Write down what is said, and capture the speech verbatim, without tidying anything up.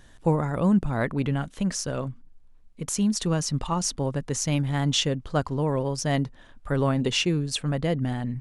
For our own part, we do not think so. It seems to us impossible that the same hand should pluck laurels and purloin the shoes from a dead man.